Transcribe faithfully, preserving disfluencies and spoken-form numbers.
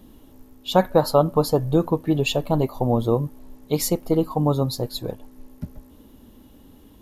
Chaque personne possède deux copies de chacun des chromosomes, excepté les chromosomes sexuels.